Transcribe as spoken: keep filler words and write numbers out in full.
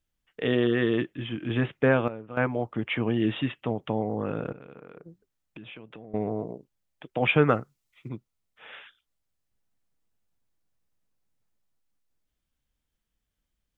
Et j- j'espère euh, vraiment que tu réussisses dans ton, euh, bien sûr, dans, dans ton chemin.